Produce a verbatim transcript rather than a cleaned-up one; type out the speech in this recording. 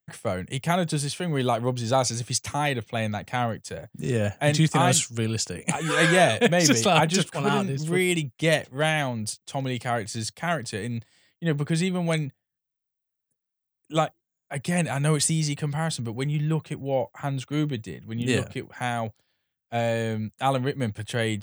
microphone, he kind of does this thing where he like rubs his ass as if he's tired of playing that character. Yeah. And do you think I, that's realistic? I, yeah, maybe. Just like, I just, just couldn't really get round Tommy Lee character's character. And, you know, because even when, like, again, I know it's the easy comparison, but when you look at what Hans Gruber did, when you yeah. look at how um, Alan Rickman portrayed